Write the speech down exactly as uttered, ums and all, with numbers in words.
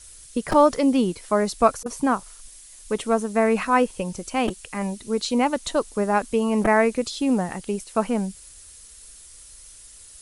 He called indeed for his box of snuff, which was a very high thing to take, and which he never took without being in very good humour, at least for him.